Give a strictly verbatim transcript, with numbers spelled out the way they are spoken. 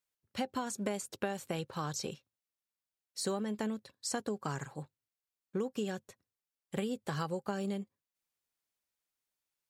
Peppa's Best Birthday Party. Suomentanut Satu Karhu. Lukijat Riitta Havukainen,